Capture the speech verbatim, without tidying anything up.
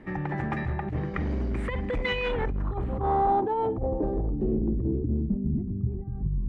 Cette nuit est profonde.